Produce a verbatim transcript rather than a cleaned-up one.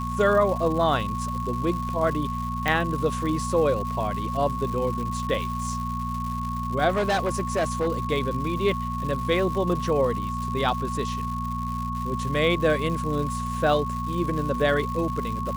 thorough alliance of the Whig Party and the Free Soil Party of the northern states. Wherever that was successful, it gave immediate and available majorities to the opposition, which made their influence felt even in the very opening of the